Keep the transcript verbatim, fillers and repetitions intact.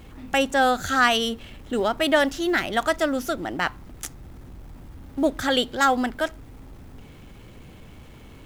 ไปเจอใครหรือว่าไปเดินที่ไหนแล้วก็จะรู้สึกเหมือนแบบบุคลิกเรามันก็